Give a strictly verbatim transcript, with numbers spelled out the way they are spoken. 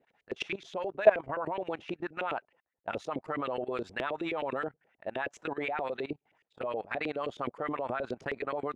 that she sold them her home when she did not. Now, some criminal was now the owner, and that's the reality. So how do you know some criminal hasn't taken over